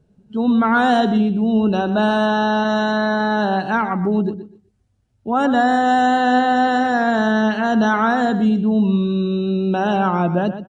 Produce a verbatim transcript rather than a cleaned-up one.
أنتم عابدون ما أعبد ولا أنا عابد ما عبدت